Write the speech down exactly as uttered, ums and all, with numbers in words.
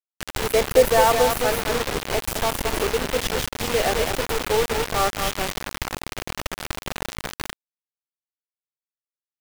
Die Wettbewerbe fanden extra für Olympische Spiele errichteten Bodenparks statt.